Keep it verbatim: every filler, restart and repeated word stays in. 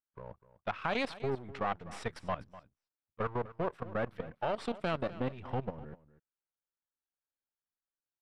the highest four-week drop in six months. But a report from Redfin also found that many homeowners